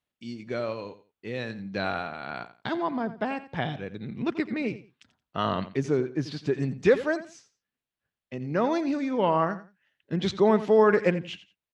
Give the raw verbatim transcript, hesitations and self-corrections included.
you go and uh, I want my back patted and look at me. Um, it's a it's just an indifference and knowing who you are and just going forward and